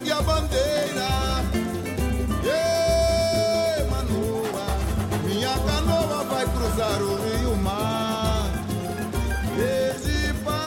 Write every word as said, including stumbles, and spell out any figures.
E a bandeira, yeah, Manoa, minha canoa vai cruzar o rio mar.